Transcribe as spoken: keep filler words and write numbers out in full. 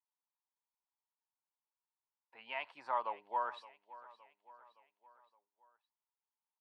The Yankees are the worst.